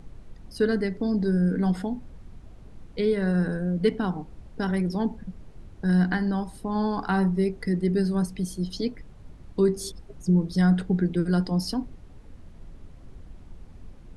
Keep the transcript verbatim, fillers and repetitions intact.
Cela dépend de l'enfant et euh, des parents. Par exemple, euh, un enfant avec des besoins spécifiques, autisme ou bien trouble de l'attention,